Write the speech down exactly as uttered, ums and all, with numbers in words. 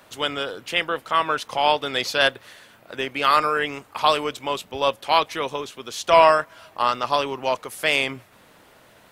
When the Chamber of Commerce called and they said they'd be honoring Hollywood's most beloved talk show host with a star on the Hollywood Walk of Fame,